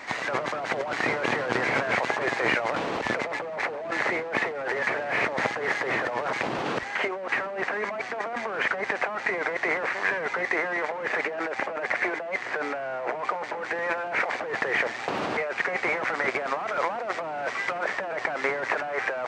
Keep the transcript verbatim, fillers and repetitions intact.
November Alpha one zero zero, the International Space Station, over. November Alpha one zero zero, the International Space Station, over. Kilo Charlie three, Mike November. It's great to talk to you. Great to hear from you. Great to hear your voice again. It's been a few nights, and uh, welcome aboard the International Space Station. Yeah, it's great to hear from you again. A lot of, a lot of, uh, a lot of static on the air tonight. Uh,